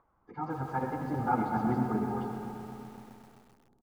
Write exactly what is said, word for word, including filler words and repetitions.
The council have cited differences in values as a reason for the divorce.